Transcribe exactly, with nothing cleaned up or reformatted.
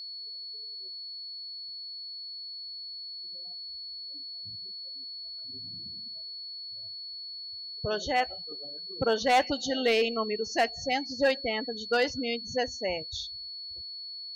Projeto, projeto de lei número setecentos e oitenta, de dois mil e dezessete.